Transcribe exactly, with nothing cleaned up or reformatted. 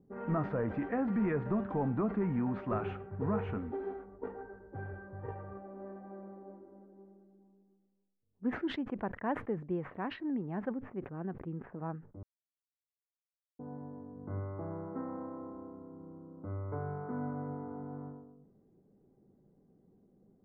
на сайті ес бі ес точка ком точка ей ю слеш Russian. Вы слушаете подкаст эс би эс Russian. Меня зовут Светлана Принцева.